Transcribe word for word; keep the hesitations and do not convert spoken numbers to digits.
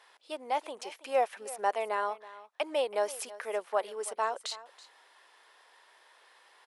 He had nothing to fear from his mother now, and made no secret of what he was about.